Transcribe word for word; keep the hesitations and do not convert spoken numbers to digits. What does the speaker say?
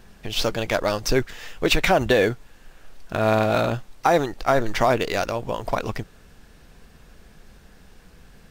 I'm still going to get round to, which I can do. Uh, I haven't I haven't tried it yet though, but I'm quite looking.